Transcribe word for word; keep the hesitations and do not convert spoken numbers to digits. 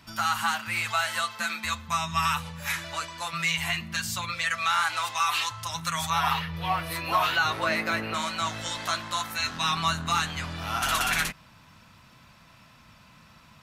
Estás arriba, yo te envío pa' abajo. Hoy con mi gente son mi hermano, vamos todos drogados. Si no la juega y no nos gusta, entonces vamos al baño.